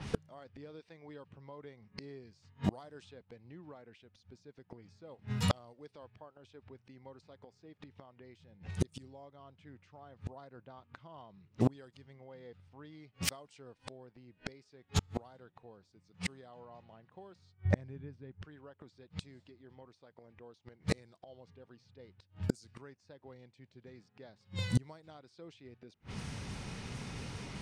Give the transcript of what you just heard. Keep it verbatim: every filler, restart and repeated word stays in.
All right, the other thing we are promoting is ridership and new ridership specifically. So uh, with our partnership with the Motorcycle Safety Foundation, if you log on to triumph rider dot com, we are giving away a free voucher for the basic rider course. It's a three-hour online course, and it is a prerequisite to get your motorcycle endorsement in almost every state. This is a great segue into today's guest. You might not associate this